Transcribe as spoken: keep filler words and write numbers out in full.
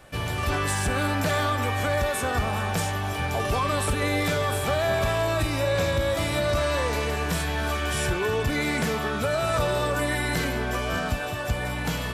Send down your presence. I wanna see your face. Show me your glory.